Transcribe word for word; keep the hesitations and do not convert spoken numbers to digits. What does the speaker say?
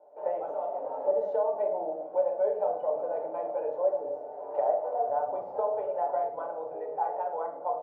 We're just showing people where their food comes from so they can make better choices. Okay. Uh, we stopped feeding that brand to animals in this animal agriculture